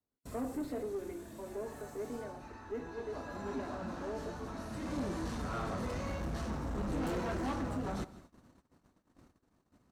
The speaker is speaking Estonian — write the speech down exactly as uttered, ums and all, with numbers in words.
kattuseruulid on loodud erinevatest rühmadest, mille on loodud